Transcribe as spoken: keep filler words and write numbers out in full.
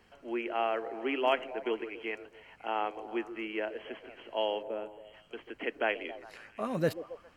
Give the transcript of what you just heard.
We are relighting the building again um, with the uh, assistance of uh, Mister Ted Bailey. Oh, that's